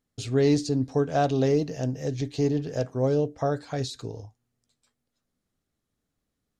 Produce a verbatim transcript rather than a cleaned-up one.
He was raised in Port Adelaide and educated at Royal Park High School.